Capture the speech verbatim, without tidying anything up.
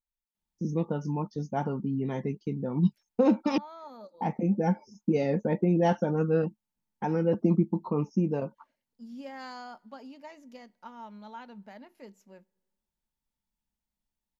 It's not as much as that of the United Kingdom. I Oh, think that's yes, I think that's another another thing people consider. yeah, but you guys get um a lot of benefits with